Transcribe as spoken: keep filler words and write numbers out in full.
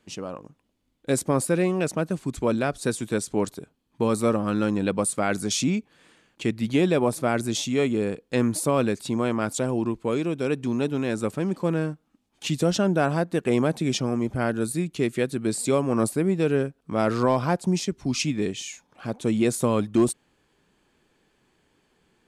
میشه برامون. اسپانسر این قسمت فوتبال لب سسوت اسپورت، بازار آنلاین لباس ورزشی که دیگه لباس ورزشیای امسال تیمای مطرح اروپایی رو داره دونه دونه اضافه میکنه. کیتاش هم در حد قیمتی که شما میپردازید کیفیت بسیار مناسبی داره و راحت میشه پوشیدش حتی یه سال دو سال.